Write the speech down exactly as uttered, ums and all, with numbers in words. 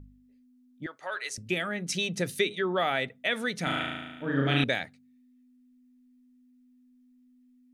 Your part is guaranteed to fit your ride every time or your money back.